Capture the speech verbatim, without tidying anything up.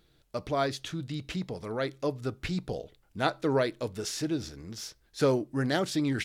applies to the people, the right of the people, not the right of the citizens. So renouncing your